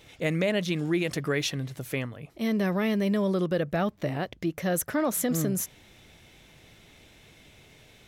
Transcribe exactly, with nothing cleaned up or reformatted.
and managing reintegration into the family. And uh, Ryan, they know a little bit about that because Colonel Simpson's... Mm.